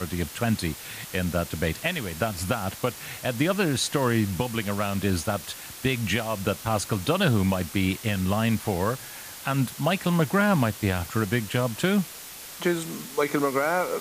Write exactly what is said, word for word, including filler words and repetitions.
to get twenty in that debate. Anyway, that's that. But uh, the other story bubbling around is that big job that Paschal Donohoe might be in line for, and Michael McGrath might be after a big job too. Is Michael McGrath